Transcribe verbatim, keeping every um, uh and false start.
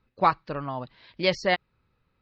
quattro nove. Gli S M